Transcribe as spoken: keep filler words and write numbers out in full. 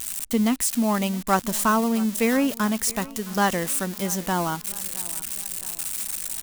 The next morning brought the following very unexpected letter from Isabella.